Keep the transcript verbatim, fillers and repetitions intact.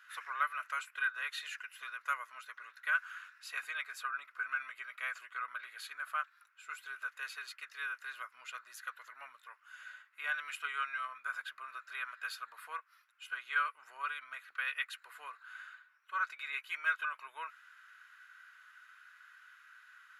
Θα προλάβει να φτάσει στους τριάντα έξι, ίσως και τους τριάντα επτά βαθμούς τα υπηρετικά. Σε Αθήνα και Θεσσαλονίκη περιμένουμε γενικά έθριο καιρό με λίγα σύννεφα, στους τριάντα τέσσερα και τριάντα τρεις βαθμούς αντίστοιχα το θερμόμετρο. Οι άνεμοι στο Ιόνιο δεν θα ξεπερνούν τα τρία με τέσσερα μποφόρ, στο Αιγαίο βόρει μέχρι έξι μποφόρ. Τώρα την Κυριακή, ημέρα των εκλογών,